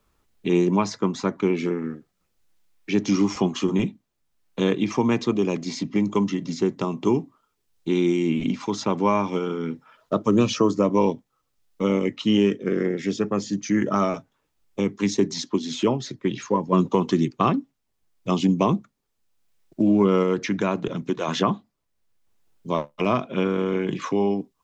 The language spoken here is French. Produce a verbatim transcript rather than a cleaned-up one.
Et moi, c'est comme ça que je, j'ai toujours fonctionné. Euh, il faut mettre de la discipline, comme je disais tantôt, et il faut savoir, euh, la première chose d'abord, euh, qui est, euh, je ne sais pas si tu as euh, pris cette disposition, c'est qu'il faut avoir un compte d'épargne dans une banque où euh, tu gardes un peu d'argent. Voilà, euh, il faut